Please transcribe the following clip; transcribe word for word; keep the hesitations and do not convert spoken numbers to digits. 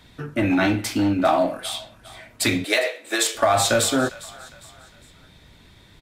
nineteen dollars. To get this processor,